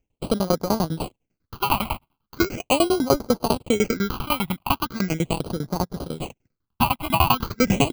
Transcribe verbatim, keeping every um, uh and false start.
Doggone. Huh. Only work with all cases and other manufacturer's offices. After that, the